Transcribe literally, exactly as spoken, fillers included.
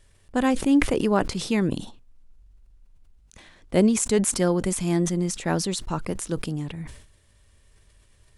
but I think that you ought to hear me." Then he stood still with his hands in his trousers pockets, looking at her.